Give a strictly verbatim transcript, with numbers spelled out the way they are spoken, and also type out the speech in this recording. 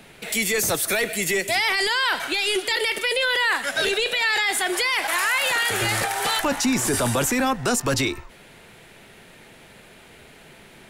कीजिए, सब्सक्राइब कीजिए। ए हेलो, ये इंटरनेट पे नहीं हो रहा, टीवी पे आ रहा है, समझे? यार पच्चीस सितंबर से रात दस बजे।